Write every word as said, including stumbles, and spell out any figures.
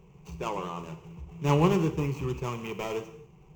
stellar on it. Now, one of the things you were telling me about is